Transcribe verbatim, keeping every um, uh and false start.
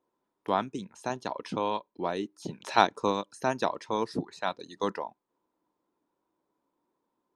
短柄三角车为堇菜科三角车属下的一个种。